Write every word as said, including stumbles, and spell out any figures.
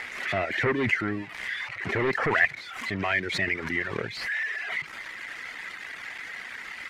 uh, totally true, and totally correct in my understanding of the universe.